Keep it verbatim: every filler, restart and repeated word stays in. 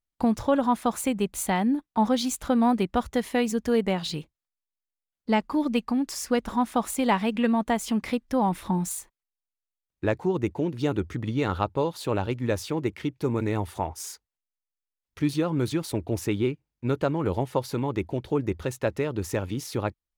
contrôle renforcé des P S A N, enregistrement des portefeuilles auto-hébergés. La Cour des comptes souhaite renforcer la réglementation crypto en France. La Cour des comptes vient de publier un rapport sur la régulation des crypto-monnaies en France. Plusieurs mesures sont conseillées, notamment le renforcement des contrôles des prestataires de services sur